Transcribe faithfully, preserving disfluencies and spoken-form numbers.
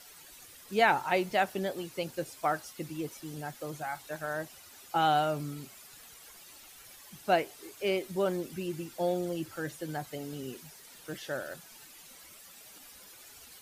Yeah, I definitely think the Sparks could be a team that goes after her. Um, but it wouldn't be the only person that they need, for sure.